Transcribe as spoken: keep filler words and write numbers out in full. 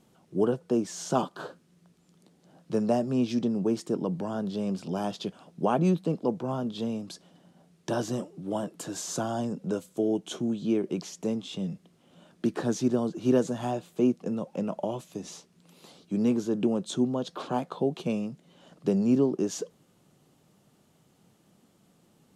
What if they suck? Then that means you didn't waste it LeBron James last year. Why do you think LeBron James doesn't want to sign the full two-year extension? Because he don't he doesn't have faith in the in the office. You niggas are doing too much crack cocaine. The needle is